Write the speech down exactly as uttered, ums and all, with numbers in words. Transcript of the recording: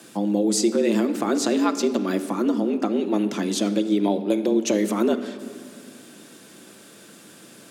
同無視佢哋響反洗黑錢同埋反恐等問題上嘅義務，令到罪犯啊